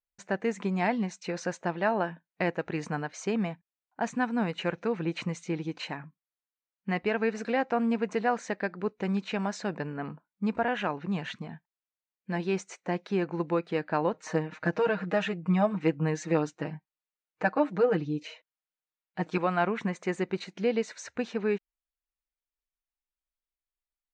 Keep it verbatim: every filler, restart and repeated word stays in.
простоты с гениальностью составляла, это признано всеми, основную черту в личности Ильича. На первый взгляд он не выделялся как будто ничем особенным, не поражал внешне. Но есть такие глубокие колодцы, в которых даже днем видны звезды. Таков был Ильич. От его наружности запечатлелись вспыхивающие